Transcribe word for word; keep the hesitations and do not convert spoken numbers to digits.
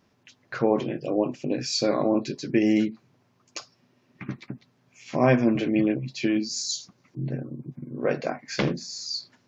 coordinate I want for this. So I want it to be five hundred millimeters the red axis,